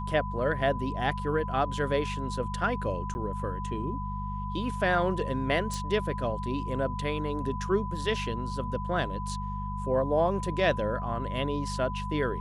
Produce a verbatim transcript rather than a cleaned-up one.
Kepler had the accurate observations of Tycho to refer to, he found immense difficulty in obtaining the true positions of the planets for long together on any such theory.